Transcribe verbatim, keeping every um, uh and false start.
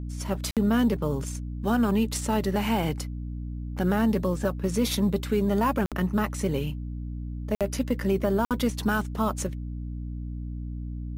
have two mandibles, one on each side of the head. The mandibles are positioned between the labrum and maxillae. They are typically the largest mouth parts of